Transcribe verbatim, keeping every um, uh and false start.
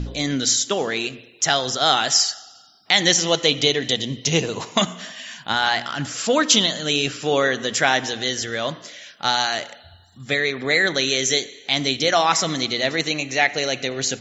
in the story tells us, and this is what they did or didn't do. uh, unfortunately for the tribes of Israel, uh, very rarely is it, and they did awesome and they did everything exactly like they were supposed to.